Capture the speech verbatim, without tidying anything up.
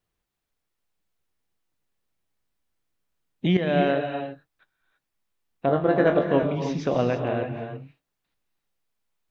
Iya, karena mereka dapat komisi soalnya kan.